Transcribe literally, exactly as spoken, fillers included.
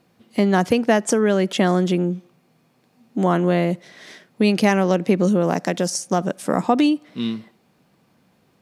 And I think that's a really challenging one where we encounter a lot of people who are like, I just love it for a hobby. Mm.